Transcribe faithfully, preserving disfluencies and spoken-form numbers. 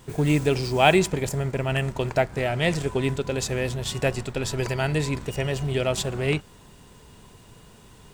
recollit dels usuaris, perquè estem en permanent contacte amb ells, recollint totes les seves necessitats i totes les seves demandes, i el que fem és millorar el servei